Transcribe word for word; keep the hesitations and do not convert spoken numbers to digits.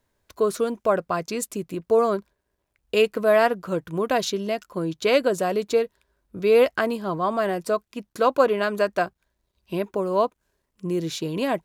कोसळून पडपाची स्थिती पळोवन एक वेळार घटमूट आशिल्ले खंयचेय गजालीचेर वेळ आनी हवामानाचो कितलो परिणाम जाता हें पळोवप निरशेणी हाडटा.